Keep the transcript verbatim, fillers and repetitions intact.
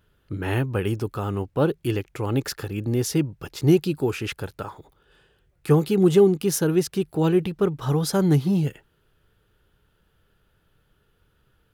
मैं बड़ी दुकानों पर इलेक्ट्रॉनिक्स खरीदने से बचने की कोशिश करता हूँ क्योंकि मुझे उनकी सर्विस की क्वॉलिटी पर भरोसा नहीं है।